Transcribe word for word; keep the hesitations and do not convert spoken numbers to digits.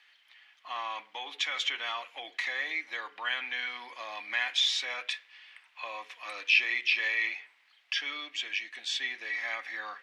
Uh, both tested out okay. They're a brand new uh, match set of uh, J J tubes. As you can see, they have here